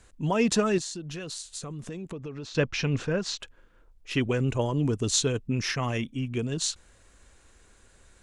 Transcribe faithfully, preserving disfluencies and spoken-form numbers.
Might I suggest something for the reception fest?" she went on with a certain shy eagerness.